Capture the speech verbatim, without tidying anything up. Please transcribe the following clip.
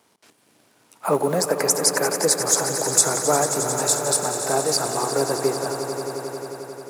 Algunes d'aquestes cartes no s'han conservat i només són esmentades en l'obra de Beda.